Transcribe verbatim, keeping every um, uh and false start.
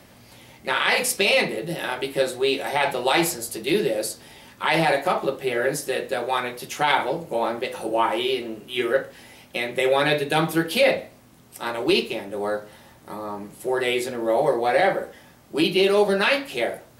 Now, I expanded uh, because we had the license to do this. I had a couple of parents that uh, wanted to travel, go on Hawaii and Europe, and they wanted to dump their kid on a weekend or um, four days in a row or whatever. We did overnight care.